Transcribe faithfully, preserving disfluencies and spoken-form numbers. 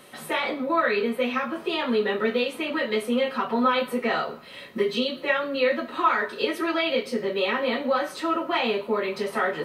Upset and worried as they have a family member they say went missing a couple nights ago. The Jeep found near the park is related to the man and was towed away, according to Sergeant